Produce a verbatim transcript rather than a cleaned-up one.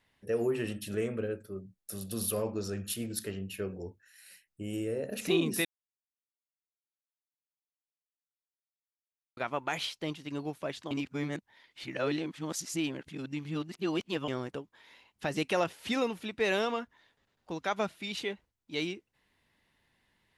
Até hoje a gente lembra do- dos dos jogos antigos que a gente jogou. E é- acho que é Sim, isso. jogava bastante, tenho que faz tão nível, mano. Tirar o lembro de assim, meu filho, de filho de oito nível. Então, fazia aquela fila no fliperama, colocava a ficha, e aí